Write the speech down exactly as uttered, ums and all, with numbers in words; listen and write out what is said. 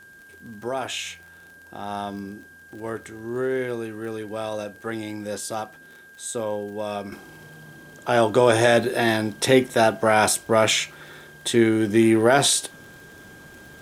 brush um, worked really, really well at bringing this up. So um, I'll go ahead and take that brass brush to the rest